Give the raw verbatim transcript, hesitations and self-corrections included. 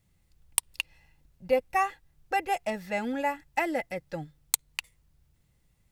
Ɖeka kpe ɖe eve ŋu la, ele etɔ̃.